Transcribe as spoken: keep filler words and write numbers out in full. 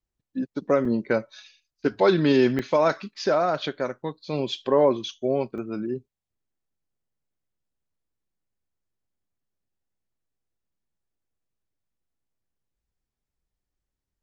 Isso para mim, cara. Você pode me, me falar o que que você acha, cara? Quais que são os prós, os contras ali?